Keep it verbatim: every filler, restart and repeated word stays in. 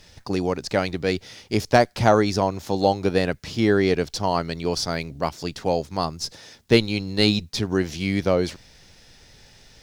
what it's going to be. If that carries on for longer than a period of time, and you're saying roughly twelve months, then you need to review those.